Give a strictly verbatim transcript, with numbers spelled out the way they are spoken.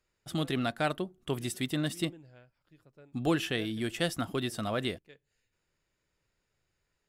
смотрим на карту, то в действительности большая ее часть находится на воде.